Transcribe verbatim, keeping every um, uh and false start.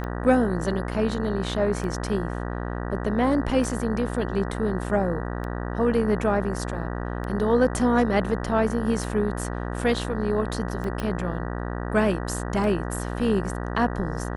groans and occasionally shows his teeth, but the man paces indifferently to and fro, holding the driving strap, and all the time advertising his fruits fresh from the orchards of the Kedron: grapes, dates, figs, apples,